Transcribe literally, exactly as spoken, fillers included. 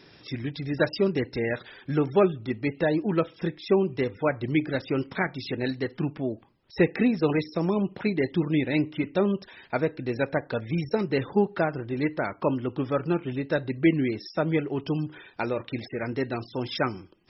Sur l'utilisation des terres, le vol de bétail ou l'obstruction des voies de migration traditionnelles des troupeaux. Ces crises ont récemment pris des tournures inquiétantes avec des attaques visant des hauts cadres de l'État, comme le gouverneur de l'État de Benue, Samuel Otum, alors qu'il se rendait dans son champ.